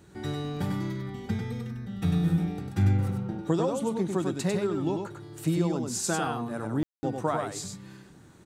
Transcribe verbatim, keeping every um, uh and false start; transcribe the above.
For those looking for the Taylor look, feel, and sound at a reasonable price,